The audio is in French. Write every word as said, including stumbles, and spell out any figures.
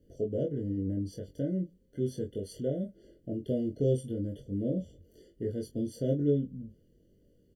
probable et même certain que cet os-là, en tant qu'os d'un être mort, est responsable